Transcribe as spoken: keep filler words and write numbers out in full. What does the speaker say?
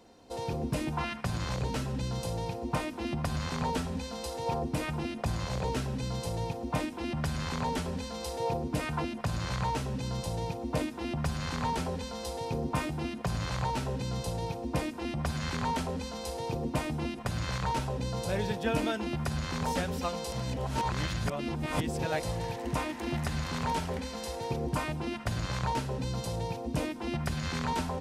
Ladies and gentlemen, Samsung Rich Drum is collected.